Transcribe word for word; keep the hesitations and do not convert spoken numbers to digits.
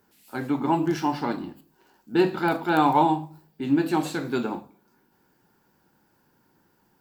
avec de grandes bûches en chagne. B près après un rang, il mettit en cercle dedans.